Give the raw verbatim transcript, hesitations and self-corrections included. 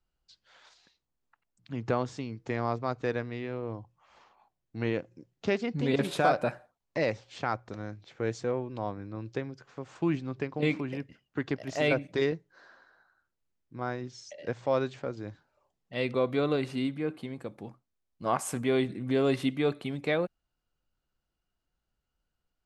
Então, assim, tem umas matérias meio, meio... Que a gente tem Meio que... Fa... chata. É, chato, né? Tipo, esse é o nome. Não tem muito que fugir, não tem como fugir, É, porque precisa é, ter, mas é foda de fazer. é igual biologia e bioquímica, pô. Nossa, bio- biologia e bioquímica é